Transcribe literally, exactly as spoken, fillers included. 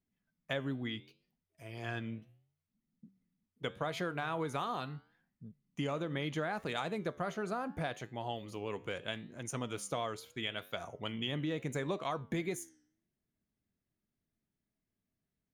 every week. And the pressure now is on the other major athlete. I think the pressure is on Patrick Mahomes a little bit and, and some of the stars for the N F L. When the N B A can say, look, our biggest